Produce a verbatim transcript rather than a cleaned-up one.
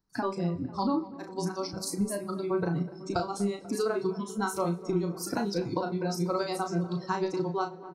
Okay. Hodom, tak pozná to, že si myslí, že to boli brane. Ty vlastne, ty zobrali tú nástroj tým ľuďom chrániť pred podľa vybraných chorobami a samozrejme aj vie tieto popla